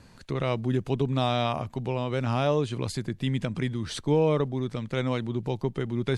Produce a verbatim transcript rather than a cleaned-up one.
ktorá bude podobná ako bola v en há el, že vlastne tie týmy tam prídu už skôr, budú tam trénovať, budú pokope, budú